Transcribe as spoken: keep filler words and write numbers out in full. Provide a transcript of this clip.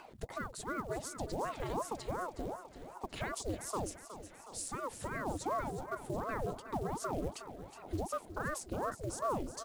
The cloaks were wasted in the hands of terrible. Countenances, so full of time before I became resolute, and as if asking what was meant.